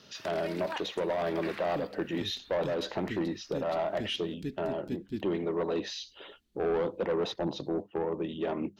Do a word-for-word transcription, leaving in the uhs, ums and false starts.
uh, not just relying on the data produced by those countries that are actually uh, doing the release or that are responsible for the um,